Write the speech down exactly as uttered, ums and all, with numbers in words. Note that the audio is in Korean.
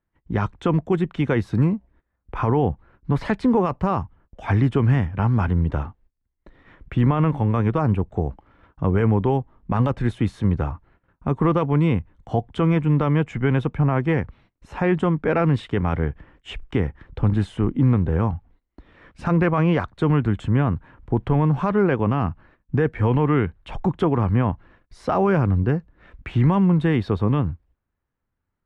약점 꼬집기가 있으니 바로 너 살찐 것 같아, 관리 좀 해 란 말입니다. 비만은 건강에도 안 좋고 외모도 망가뜨릴 수 있습니다. 그러다 보니 걱정해 준다며 주변에서 편하게 살 좀 빼라는 식의 말을 쉽게 던질 수 있는데요. 상대방이 약점을 들추면 보통은 화를 내거나 내 변호를 적극적으로 하며 싸워야 하는데, 비만 문제에 있어서는